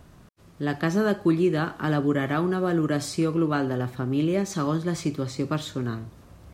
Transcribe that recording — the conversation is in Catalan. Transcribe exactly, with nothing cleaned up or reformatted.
La casa d'acollida elaborarà una valoració global de la família segons la situació personal.